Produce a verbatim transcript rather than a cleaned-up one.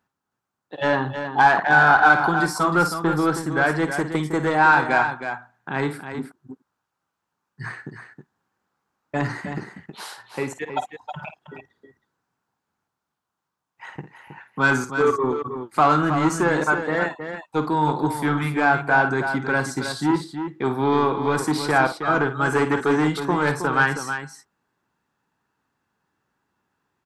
É, a, a, a condição da supervelocidade é que você tem T D A H. Aí, aí, é, aí você... Mas, tô, falando nisso, eu até tô com o filme engatado aqui para assistir. Eu vou, vou assistir agora, mas aí depois a gente conversa mais.